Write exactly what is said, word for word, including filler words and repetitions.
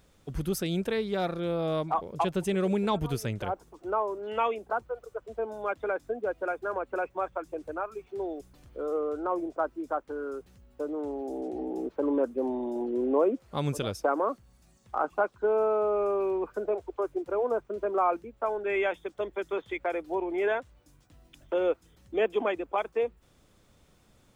Au putut să intre, iar a, cetățenii români n-au putut să intre. N-au, n-au intrat pentru că suntem același sânge, același neam, același marș al centenarului și nu uh, n-au intrat ei ca să, să, nu, să nu mergem noi. Am înțeles. Seama. Așa că suntem cu toți împreună, suntem la Albița, unde îi așteptăm pe toți cei care vor unirea să mergem mai departe.